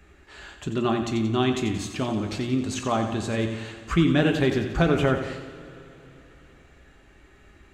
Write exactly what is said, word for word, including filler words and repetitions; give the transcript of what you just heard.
To the nineteen nineties, John McLean, described as a premeditated predator,